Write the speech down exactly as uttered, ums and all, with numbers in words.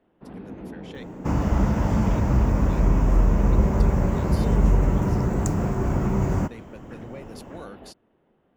to give them a fair shake. But the way this works